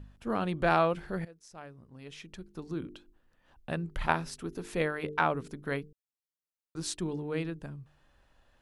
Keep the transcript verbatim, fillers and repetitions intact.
Dorani bowed her head silently as she took the lute, and passed with the fairy out of the great. The stool awaited them.